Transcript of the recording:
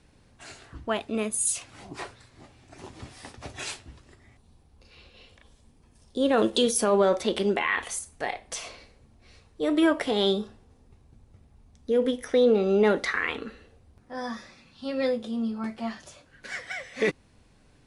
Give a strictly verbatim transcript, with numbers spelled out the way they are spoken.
wetness. You don't do so well taking baths, but you'll be okay. You'll be clean in no time. Ugh, he really gave me a workout.